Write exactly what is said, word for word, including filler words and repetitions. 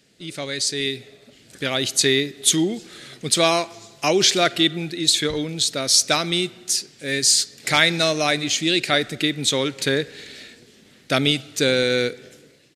I V S E Bereich C zu. Und zwar ausschlaggebend ist für uns, dass damit es keinerlei Schwierigkeiten geben sollte, damit äh,